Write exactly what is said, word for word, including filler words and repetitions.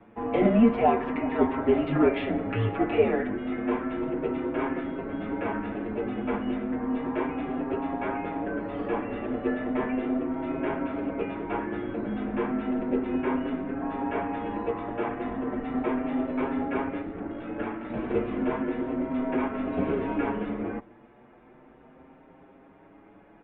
Enemy attacks can come from any direction. Be prepared.